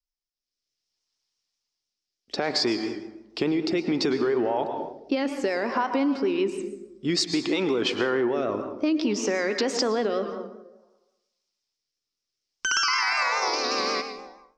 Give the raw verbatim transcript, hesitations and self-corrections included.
Taxi, can you take me to the Great Wall? Yes, sir. Hop in, please. You speak English very well. Thank you, sir. Just a little.